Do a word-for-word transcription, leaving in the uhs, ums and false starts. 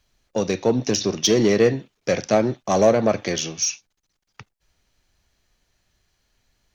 o de comtes d'Urgell eren, per tant, alhora marquesos.